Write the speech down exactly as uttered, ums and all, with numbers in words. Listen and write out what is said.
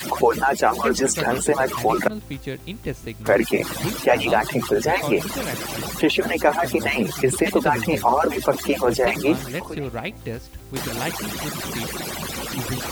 खोलना चाहूँ जिस ढंग से मैं खोल करके क्या ये गांठें खुल जाएंगी? शिशु ने कहा कि नहीं, इससे तो गांठें और भी पक्की हो जाएंगी।